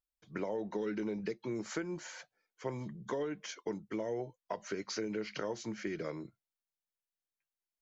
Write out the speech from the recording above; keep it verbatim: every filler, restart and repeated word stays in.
blau-goldenen Decken fünf von Gold und Blau abwechselnde Straußenfedern.